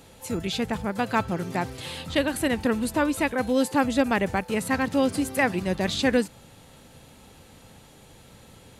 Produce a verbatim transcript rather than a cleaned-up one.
შეთანხმება გაფორმდა. შეგახსენებთ, რომ რუსთავის საკრებულოს თავმჯდომარე პარტია საქართველოსთვის წევრი ნოდარ შეროზ